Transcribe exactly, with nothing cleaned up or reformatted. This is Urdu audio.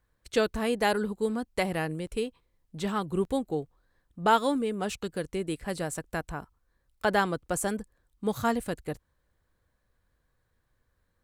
چوتھائی دارالحکومت تہران میں تھے جہاں گروپوں کو باغوں میں مشق کرتے دیکھا جا سکتا تھا قدامت پسند مخالفت کرتے